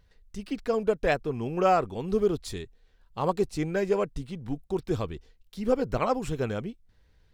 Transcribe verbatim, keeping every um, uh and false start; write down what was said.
Ticket কাউন্টারটা এত নোংরা আর গন্ধ বেরোচ্ছে। আমাকে চেন্নাই যাওয়ার টিকিট বুক করতে হবে, কীভাবে দাঁড়াবো সেখানে আমি?